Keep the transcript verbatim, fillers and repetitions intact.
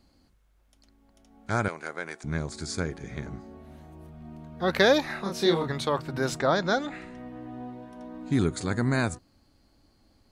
I don't have anything else to say to him. Okay, let's see if we can talk to this guy then. He looks like a math...